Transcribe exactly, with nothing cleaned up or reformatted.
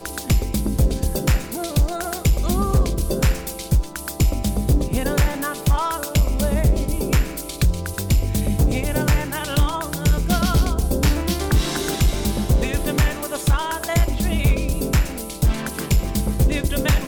Lived a man